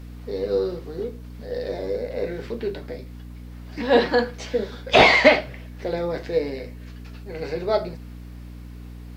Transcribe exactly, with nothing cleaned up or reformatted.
Elle est foutue ta paix. Que la voix fait réservée.